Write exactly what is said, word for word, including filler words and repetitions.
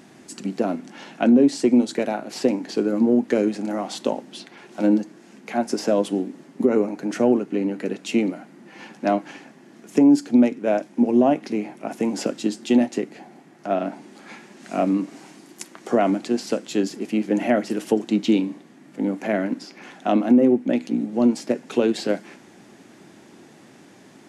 to be done. And those signals get out of sync, so there are more goes than there are stops. And then the cancer cells will grow uncontrollably and you'll get a tumour. Now, things can make that more likely are things such as genetic uh, um, parameters, such as if you've inherited a faulty gene from your parents, um, and they will make you one step closer